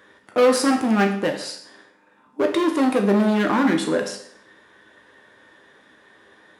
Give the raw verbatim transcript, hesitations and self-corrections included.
Oh, something like this. What do you think of the New Year honors list?